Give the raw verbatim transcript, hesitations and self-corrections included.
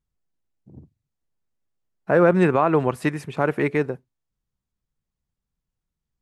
ايوه يا ابني، اللي باع له مرسيدس مش عارف ايه كده.